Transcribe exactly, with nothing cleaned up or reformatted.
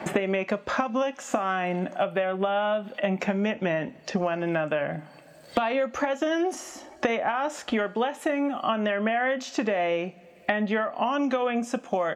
They make a public sign of their love and commitment to one another. By your presence, they ask your blessing on their marriage today and your ongoing support